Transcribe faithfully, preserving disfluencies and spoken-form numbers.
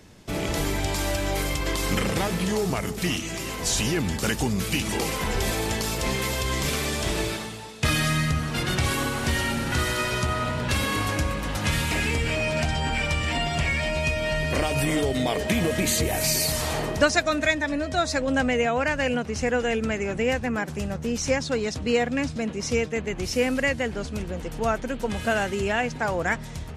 Radio Martí, siempre contigo. Radio Martí Noticias. doce con treinta minutos, segunda media hora del noticiero del mediodía de Martí Noticias. Hoy es viernes veintisiete de diciembre del dos mil veinticuatro y como cada día a esta hora